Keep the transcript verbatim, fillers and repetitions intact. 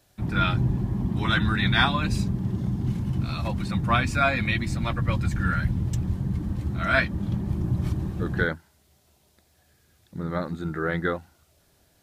Uh, Woodeye Meridian Atlas, uh, hopefully some price eye, and maybe some leopard belted screw eye. All right. Okay. I'm in the mountains in Durango.